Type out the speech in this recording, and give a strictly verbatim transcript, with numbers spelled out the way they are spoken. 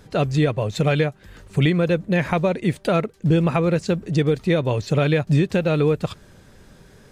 ኣብዚ ኣብ ኣውስትራልያ ፍሉይ መደብ ናይ ሓባር ኢፍጣር ብማሕበረሰብ ጀበርቲ ኣብ ኣውስትራልያ ዝተዳለወ